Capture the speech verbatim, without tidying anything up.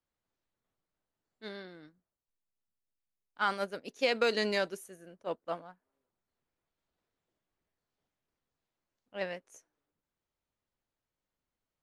Hmm, anladım. İkiye bölünüyordu sizin toplama. Evet.